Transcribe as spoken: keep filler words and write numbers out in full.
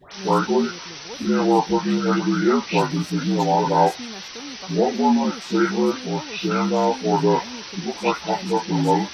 frankly, me and work looking at every year, so I've been thinking a lot about what were my favorite or standout or the people I talked about the most